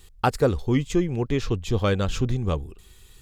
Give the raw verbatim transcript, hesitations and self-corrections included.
আজকাল হৈচৈ মোটে সহ্য হয় না সুধীনবাবুর